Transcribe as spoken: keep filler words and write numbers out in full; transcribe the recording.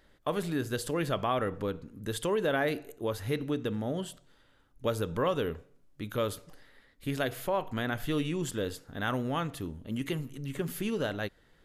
obviously the story's about her, but the story that I was hit with the most was the brother, because he's like, fuck, man, I feel useless and I don't want to. And you can you can feel that. Like,